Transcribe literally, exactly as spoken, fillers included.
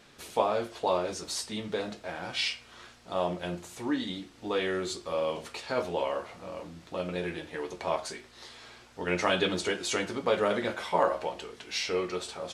five plies of steam bent ash, um, and three layers of Kevlar um, laminated in here with epoxy. We're going to try and demonstrate the strength of it by driving a car up onto it to show just how